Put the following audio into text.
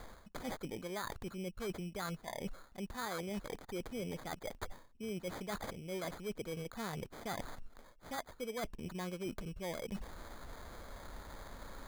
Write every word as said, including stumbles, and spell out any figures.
Tested a lot using the person Dante and Tyler methods to attune the subject, used as seduction no less wicked than the crime itself. Such seductions Marguerite employed.